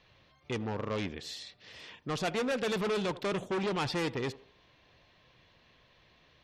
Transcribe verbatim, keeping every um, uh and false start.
hemorroides. Nos atiende al teléfono el doctor Julio Maset.